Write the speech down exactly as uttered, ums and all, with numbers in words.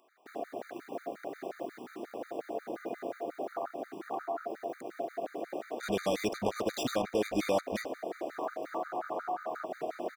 एक बहुत अच्छी जानकारी दी आपने।